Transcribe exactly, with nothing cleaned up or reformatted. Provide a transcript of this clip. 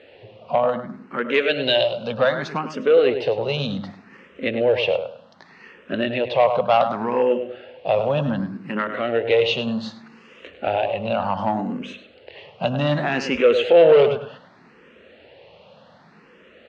are, are given the, the great responsibility to lead in worship. And then he'll talk about the role of women in our congregations uh, and in our homes. And then as he goes forward,